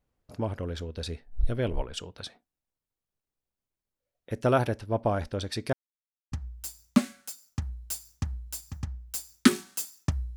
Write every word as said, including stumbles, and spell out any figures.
mahdollisuutesi ja velvollisuutesi. Että lähdet vapaaehtoiseksi